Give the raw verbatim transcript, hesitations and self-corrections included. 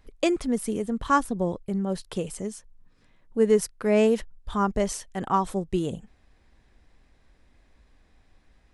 Intimacy is impossible in most cases with this grave, pompous, and awful being.